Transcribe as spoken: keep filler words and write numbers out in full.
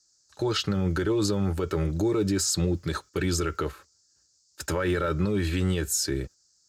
скошенным грезам в этом городе смутных призраков, в твоей родной Венеции,